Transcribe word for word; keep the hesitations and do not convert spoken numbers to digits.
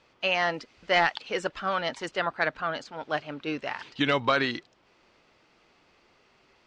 and that his opponents, his Democrat opponents, won't let him do that. You know, Buddy,